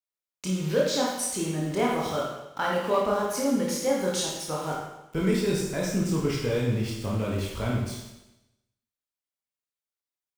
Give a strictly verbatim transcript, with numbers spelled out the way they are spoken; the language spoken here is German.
Die Wirtschaftsthemen der Woche. Eine Kooperation mit der Wirtschaftswoche. Für mich ist Essen zu bestellen nicht sonderlich fremd.